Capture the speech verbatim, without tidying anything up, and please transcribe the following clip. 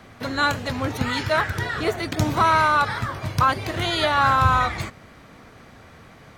Adunare de mulțumită este cumva a treia